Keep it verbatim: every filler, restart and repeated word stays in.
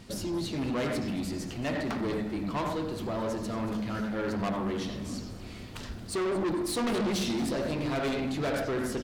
serious human rights abuses connected with the conflict as well as its own counterterrorism operations. So with so many issues, I think having two experts such